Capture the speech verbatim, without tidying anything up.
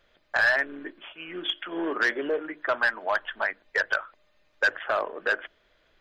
And he used to regularly come and watch my theater. That's how, that's